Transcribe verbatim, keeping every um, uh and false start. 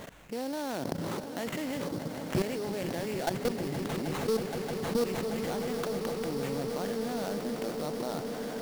Ya lah, I say just get it over and dari Azam ni, so so so so Azam kau kau tu, pada lah Azam tak apa.